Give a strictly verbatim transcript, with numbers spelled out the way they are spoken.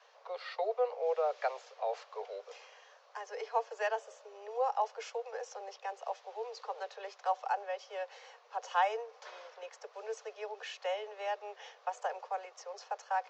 aufgeschoben oder ganz aufgehoben? Also ich hoffe sehr, dass es nur aufgeschoben ist und nicht ganz aufgehoben. Es kommt natürlich darauf an, welche Parteien die nächste Bundesregierung stellen werden, was da im Koalitionsvertrag